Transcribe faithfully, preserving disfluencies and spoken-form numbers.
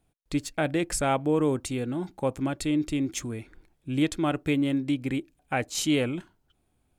Tich adek saa aboro otieno koth matin tin chwe. Liet mar piny en digri achiel